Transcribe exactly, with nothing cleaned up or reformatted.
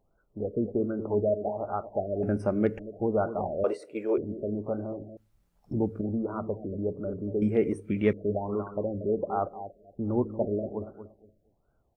जैसे ही पेमेंट हो जाता है आपका आवेदन सबमिट हो जाता है और इसकी जो इन्फॉर्मेशन है वो पूरी यहाँ पर पीडीएफ में दी गई है। इस पीडीएफ को डाउनलोड करें, जब आप नोट कर लें उस